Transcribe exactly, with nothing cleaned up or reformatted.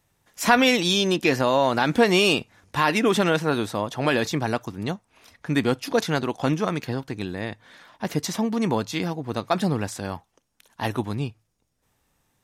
삼일이이님께서 남편이 바디로션을 사다 줘서 정말 열심히 발랐거든요. 근데 몇 주가 지나도록 건조함이 계속되길래 아, 대체 성분이 뭐지? 하고 보다가 깜짝 놀랐어요. 알고 보니